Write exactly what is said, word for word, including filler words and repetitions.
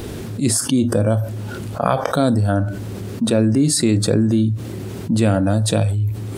इसकी तरफ आपका ध्यान जल्दी से जल्दी जाना चाहिए।